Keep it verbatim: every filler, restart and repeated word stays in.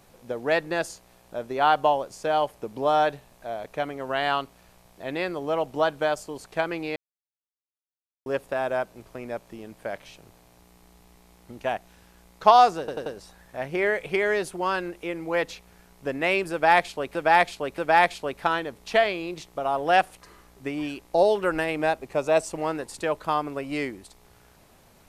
the redness of the eyeball itself, the blood uh, coming around, and then the little blood vessels coming in, lift that up and clean up the infection. Okay, causes. Uh, here, here is one in which the names have actually, have actually, have actually kind of changed, but I left the older name up because that's the one that's still commonly used.